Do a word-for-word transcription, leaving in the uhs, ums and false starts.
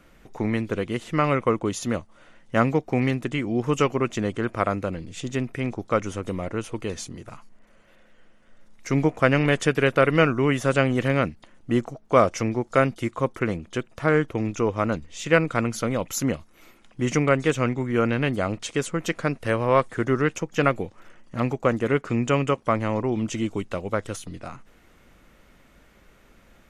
국민들에게 희망을 걸고 있으며 양국 국민들이 우호적으로 지내길 바란다는 시진핑 국가주석의 말을 소개했습니다. 중국 관영 매체들에 따르면 루 이사장 일행은 미국과 중국 간 디커플링, 즉 탈동조화는 실현 가능성이 없으며 미중 관계 전국위원회는 양측의 솔직한 대화와 교류를 촉진하고 양국 관계를 긍정적 방향으로 움직이고 있다고 밝혔습니다.